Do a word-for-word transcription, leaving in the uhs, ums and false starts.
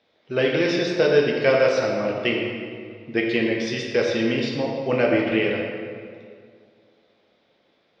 La iglesia está dedicada a San Martín, de quien existe asimismo una vidriera.